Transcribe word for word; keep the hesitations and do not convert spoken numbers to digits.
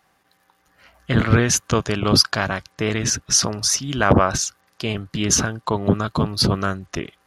El resto de los caracteres son sílabas que empiezan con una consonante.